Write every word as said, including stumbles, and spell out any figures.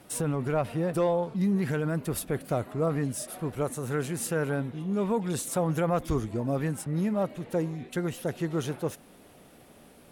scenografię do innych elementów spektaklu, a więc współpraca z reżyserem, no w ogóle z całą dramaturgią, a więc nie ma tutaj czegoś takiego, że to